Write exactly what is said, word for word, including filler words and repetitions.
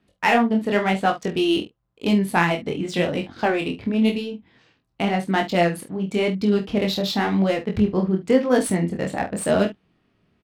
I don't consider myself to be inside the Israeli Haredi community. And as much as we did do a Kiddush Hashem with the people who did listen to this episode,